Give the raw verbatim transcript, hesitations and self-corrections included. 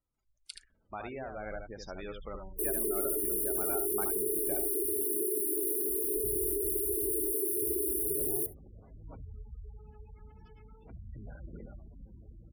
María da gracias a Dios pronunciando una oración llamada Magnificat.